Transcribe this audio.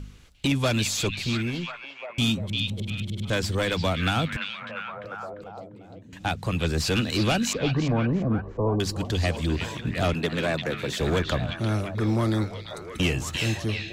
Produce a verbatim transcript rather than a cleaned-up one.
Ivan Sokiri, he that's right about now. Uh, conversation. Ivan, uh, good morning. And it's always good to have you on the Miraya Breakfast Show. Welcome. Uh, good morning. Yes. Thank you.